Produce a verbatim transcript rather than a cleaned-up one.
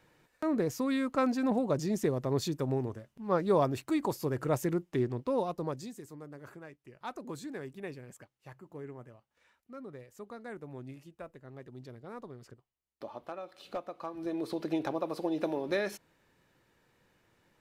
なのでそういう感じの方が人生は楽しいと思うので、まあ要はあの低いコストで暮らせるっていうのと、あとまあ人生そんなに長くないっていう、あとごじゅうねんは生きないじゃないですか、ひゃく超えるまでは。なのでそう考えるともう逃げ切ったって考えてもいいんじゃないかなと思いますけど。働き方完全無双的にたまたまそこにいたものです。